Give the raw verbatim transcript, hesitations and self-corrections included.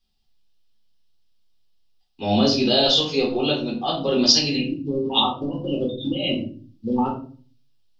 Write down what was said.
ما هو مسجد ايا صوفيا بقول لك من اكبر المساجد اللي في العاصمه الاسلام.